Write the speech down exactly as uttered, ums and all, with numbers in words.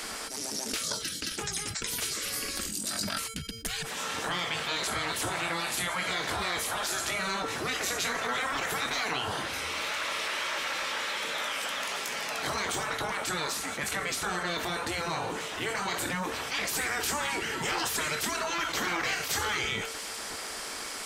Here we go, Class versus Dino. Ladies and gentlemen, we're ready for the battle. Class, want to go into this? It's going to be starting off on Dino. You know what to do. I say the three, you say the two, and the one crowd in three.